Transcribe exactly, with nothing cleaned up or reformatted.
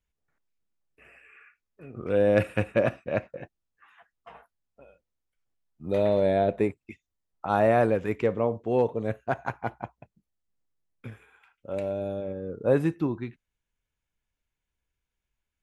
É. Não, é, tem que. Ah, é, né? Tem que quebrar um pouco, né? Ah, mas e tu? Que...